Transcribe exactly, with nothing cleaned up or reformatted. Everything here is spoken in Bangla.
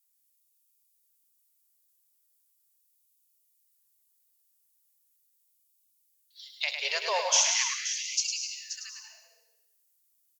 হ্যাঁ, এটা তো অবশ্যই।